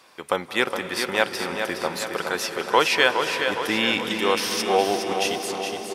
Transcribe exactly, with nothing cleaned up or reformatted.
Вампир, ты бессмертен, ты там супер красивый и прочее, и ты идешь в школу учиться.